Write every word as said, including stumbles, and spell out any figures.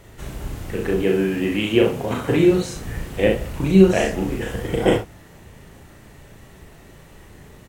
Quelqu'un qui a eu des visions, quoi. Pulidos? Eh? Pulidos? Eh, pulidos.